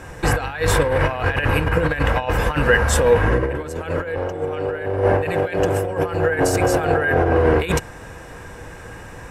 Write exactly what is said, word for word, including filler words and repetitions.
is the I S O uh, at an increment of one hundred. So it was one hundred, two hundred, then it went to four hundred, six hundred, eight hundred.